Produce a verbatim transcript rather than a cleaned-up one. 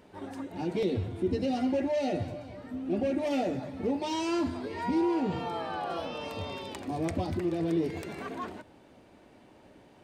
Okey, kita tengok nombor dua. Nombor dua, Rumah Biru. Mak bapak semua dah balik.